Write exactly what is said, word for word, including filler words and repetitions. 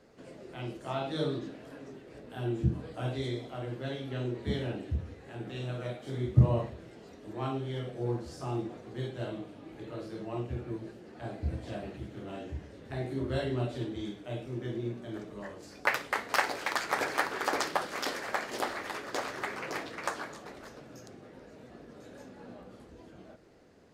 And Kajal and Ajay are a very young parent, and they have actually brought a one-year-old son with them because they wanted to help the charity tonight. Thank you very much indeed. I think they need an applause.